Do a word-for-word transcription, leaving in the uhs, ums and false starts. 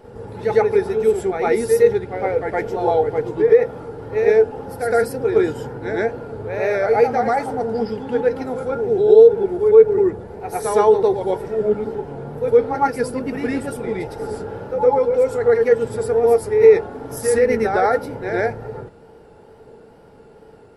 que já presidiu o seu país, seja de partido A ou partido B, é, estar sendo preso, né? É, ainda mais uma conjuntura que não foi por roubo, não foi por assalto ao cofre público, foi por uma questão de brigas políticas. Então eu torço para que a justiça possa ter serenidade, né?